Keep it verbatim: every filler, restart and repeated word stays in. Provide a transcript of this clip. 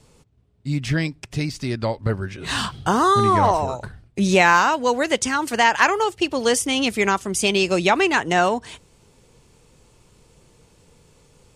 You drink tasty adult beverages oh, when you get off work. Yeah, well, we're the town for that. I don't know if people listening, if you're not from San Diego, y'all may not know.